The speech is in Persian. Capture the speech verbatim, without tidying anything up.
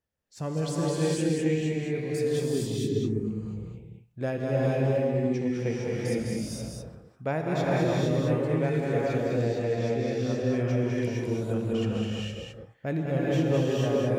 سامرست واسه چی بودی؟ لرگرد چون فکر بسید بعدش اشتیدن که وقتی از جزایش نبویش رو دانشگاه ولی دانشگاه به